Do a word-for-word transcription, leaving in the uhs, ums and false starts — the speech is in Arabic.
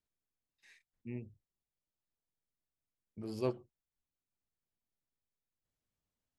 مم. بالظبط.